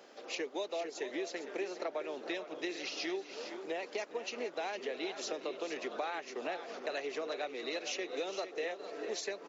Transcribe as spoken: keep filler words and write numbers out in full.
Chegou da hora de serviço, a empresa trabalhou um tempo, desistiu, né, que é a continuidade ali de Santo Antônio de Baixo, né, aquela região da Gameleira, chegando até o centro